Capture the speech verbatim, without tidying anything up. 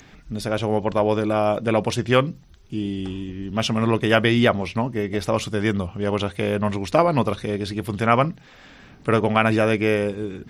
en este caso como portavoz de la, de la oposición, y más o menos lo que ya veíamos, ¿no? que, que estaba sucediendo. Había cosas que no nos gustaban, otras que, que sí que funcionaban, pero con ganas ya de que